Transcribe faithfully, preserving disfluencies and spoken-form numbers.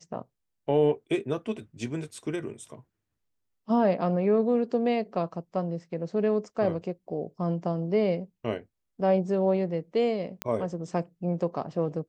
した。あー、え、納豆って自分で作れるんですか？はい。あの、ヨーグルトメーカー買ったんですけど、それを使えばはい。結構簡単で、はい。大豆を茹でて、はい。まあちょっと殺菌とか消毒